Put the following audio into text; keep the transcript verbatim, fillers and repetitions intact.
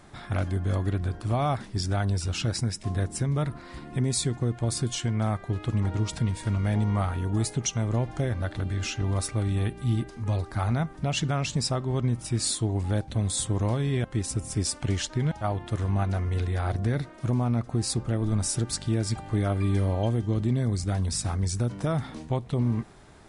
Radio Beograda dva, izdanje za šesnaesti decembar, emisiju koja je posvećena kulturnim i društvenim fenomenima jugoistočne Evrope, dakle bivše Jugoslavije i Balkana. Naši današnji sagovornici su Veton Suroi, pisac iz Prištine, autor romana Milijarder, romana koji se u prevodu na srpski jezik pojavio ove godine u izdanju Samizdata, potom